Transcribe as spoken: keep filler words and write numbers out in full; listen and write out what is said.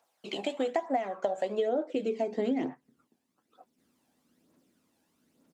Những cái quy tắc nào cần phải nhớ khi đi khai thuế ạ?